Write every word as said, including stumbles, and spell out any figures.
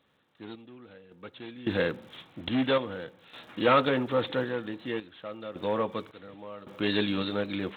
किरंदुल है, बचेली है, गीदम है। यहाँ का इंफ्रास्ट्रक्चर देखिए, शानदार। गौरव पथ का निर्माण, पेयजल योजना के लिए